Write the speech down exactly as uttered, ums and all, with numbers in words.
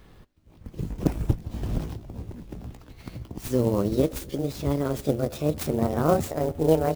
So, jetzt bin ich gerade aus dem Hotelzimmer raus und nehme euch